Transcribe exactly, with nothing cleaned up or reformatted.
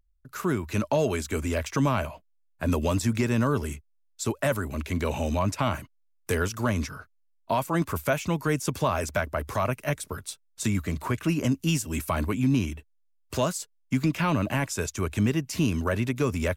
crew can always go the extra mile, and the ones who get in early so everyone can go home on time. There's Grainger, offering professional-grade supplies backed by product experts so you can quickly and easily find what you need. Plus, you can count on access to a committed team ready to go the extra